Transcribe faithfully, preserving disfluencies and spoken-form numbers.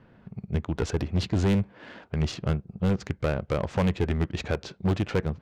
Ne, gut, das hätte ich nicht gesehen. Wenn ich, ne, es gibt bei, bei Auphonic ja die Möglichkeit, Multitrack